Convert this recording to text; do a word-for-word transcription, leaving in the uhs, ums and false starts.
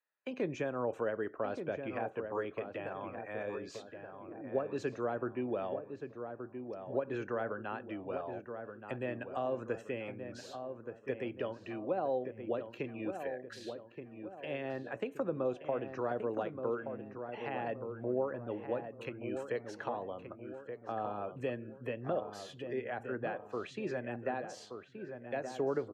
I think in general, for every prospect, you have to break it down as what does a driver do well? What does a driver do well? What does a driver not do well? And then of the things that they don't do well, what can you fix? And I think for the most part, a driver like Burton had more in the what can you fix column uh, than than most after that first season, and that's that's sort of